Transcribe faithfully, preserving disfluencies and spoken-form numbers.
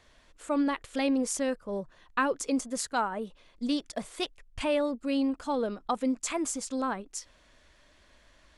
From that flaming circle, out into the sky, leaped a thick, pale green column of intensest light.